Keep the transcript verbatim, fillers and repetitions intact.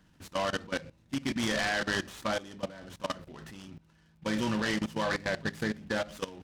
starter, but he could be an average, slightly above average starter for a team. But he's on the Ravens, who already have great safety depth, so